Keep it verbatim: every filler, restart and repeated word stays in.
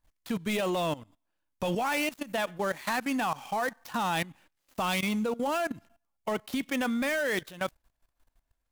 to be alone. But why is it that we're having a hard time finding the one or keeping a marriage and a